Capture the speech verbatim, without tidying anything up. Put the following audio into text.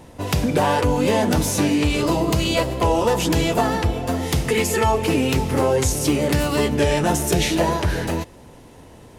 дарує нам силу, як поле в жнива, крізь роки і простір веде нас цей шлях.